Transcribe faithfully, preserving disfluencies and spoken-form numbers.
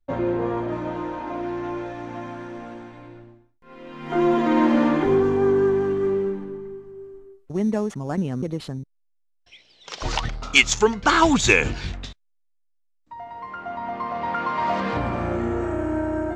Windows Millennium Edition. It's from Bowser!